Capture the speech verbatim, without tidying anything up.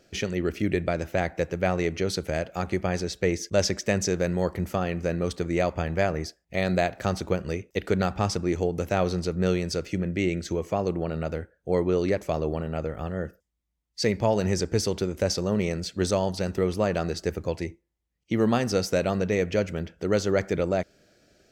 sufficiently refuted by the fact that the Valley of Josaphat occupies a space less extensive and more confined than most of the Alpine valleys, and that, consequently, it could not possibly hold the thousands of millions of human beings who have followed one another, or will yet follow one another on earth. Saint Paul in his epistle to the Thessalonians resolves and throws light on this difficulty. He reminds us that on the day of judgment, the resurrected elect